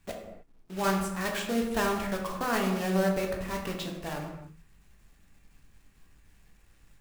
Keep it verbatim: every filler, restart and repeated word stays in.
once actually found her crying over a big package of them.